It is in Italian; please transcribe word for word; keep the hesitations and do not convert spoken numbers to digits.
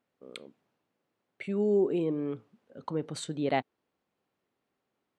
più, ehm, come posso dire